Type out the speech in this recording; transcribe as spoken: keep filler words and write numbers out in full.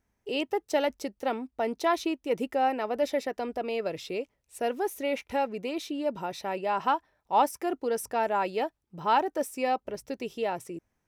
एतत् चलच्चित्रं पञ्चाशीत्यधिक नवदशशतं तमे वर्षे सर्वश्रेष्ठविदेशीयभाषायाः ऑस्कर् पुरस्काराय भारतस्य प्रस्तुतिः आसीत्।